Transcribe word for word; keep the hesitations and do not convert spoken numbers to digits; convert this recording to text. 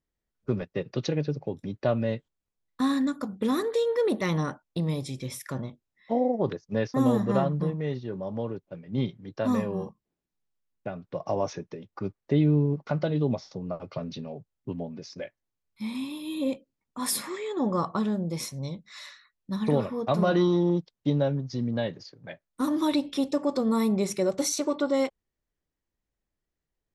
含めて、どちらかというと、こう、見た目、ああ、なんかブランディングみたいなイメージですかね。そうですね。そのうん、うん、ブランドイうん。メージを守るために、見た目をうん、ちゃんと合わせていくっていう、簡単に言うと、まあ、そんな感じの部門ですね。へえ、あ、そういうのがあるんですね。なるそうなんです。あんまりほど。聞き馴染みないですよね。あんまり聞いたことないんですけど、私仕事で